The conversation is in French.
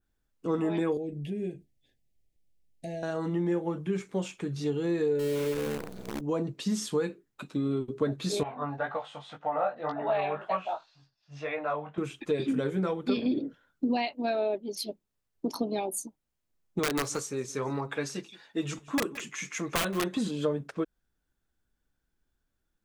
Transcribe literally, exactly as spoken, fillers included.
En Ouais. numéro deux, euh, en numéro deux, je pense que je te dirais euh, One Piece, ouais. Que, One Ok. Piece, on, on est d'accord sur ce point-là. Et en Ouais, numéro on est trois, d'accord. je dirais Naruto. Je t'ai- Tu l'as vu, Mm, Naruto? mm. Ouais, ouais, ouais, bien sûr. Faut trop bien aussi. Ouais, non, ça, c'est c'est vraiment un classique. Et du coup, tu, tu, tu me parlais de One Piece, j'ai envie de te poser